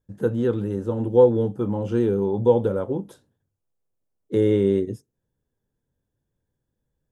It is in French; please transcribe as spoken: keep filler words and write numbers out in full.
c'est-à-dire les endroits où on peut manger, heu, au bord de la route et